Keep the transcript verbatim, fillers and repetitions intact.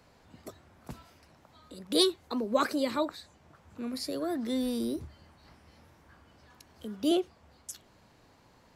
And then I'm gonna walk in your house and I'm gonna say, well, good. And then